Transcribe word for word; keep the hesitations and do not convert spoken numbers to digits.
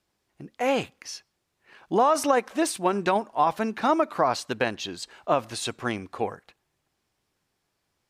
and eggs. Laws like this one don't often come across the benches of the Supreme Court.